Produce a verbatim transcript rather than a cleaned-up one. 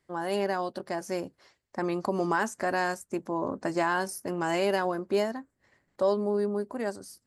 madera, otro que hace también como máscaras tipo talladas en madera o en piedra, todos muy, muy curiosos.